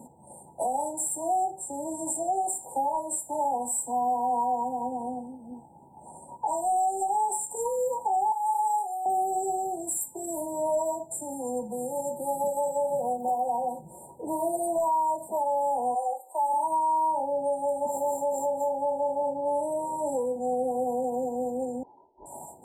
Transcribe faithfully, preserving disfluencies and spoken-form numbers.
and said, Jesus Christ the Son. I ask the Holy Spirit to begin a new life of following.